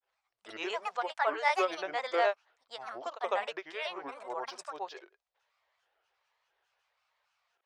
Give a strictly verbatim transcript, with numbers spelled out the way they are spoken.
போச்சு.